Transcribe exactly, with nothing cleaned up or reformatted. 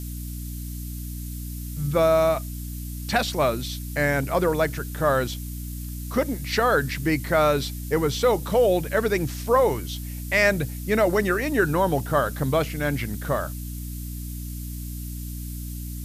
the Teslas and other electric cars couldn't charge because it was so cold, everything froze. And, you know, when you're in your normal car, combustion engine car,